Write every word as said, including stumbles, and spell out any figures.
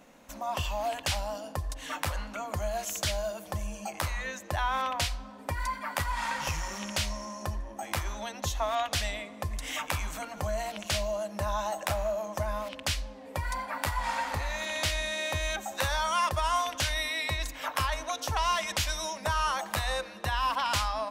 My heart up when the rest of me is down. You, you enchant me even when you're not around. If there are boundaries, I will try to knock them down.